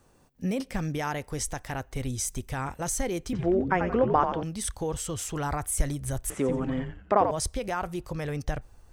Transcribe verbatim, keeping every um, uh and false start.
Nel cambiare questa caratteristica, la serie tivù ha inglobato un discorso sulla razzializzazione. Provo a spiegarvi come lo interpreto.